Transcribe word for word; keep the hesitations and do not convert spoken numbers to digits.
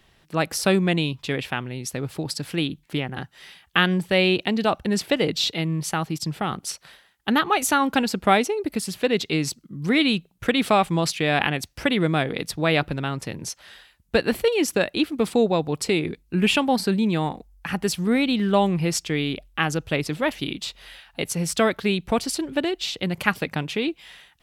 Like so many Jewish families, they were forced to flee Vienna, and they ended up in this village in southeastern France. And that might sound kind of surprising because this village is really pretty far from Austria and it's pretty remote. It's way up in the mountains. But the thing is that even before World War Two, Le Chambon-sur-Lignon had this really long history as a place of refuge. It's a historically Protestant village in a Catholic country.